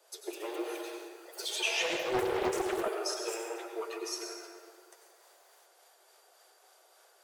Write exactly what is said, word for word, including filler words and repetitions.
It's believed, it's just a shame of understanding what is said.